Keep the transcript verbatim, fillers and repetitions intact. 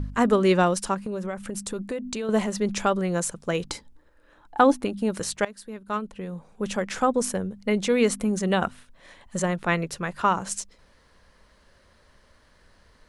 I believe I was talking with reference to a good deal that has been troubling us of late. I was thinking of the strikes we have gone through, which are troublesome and injurious things enough, as I am finding to my cost.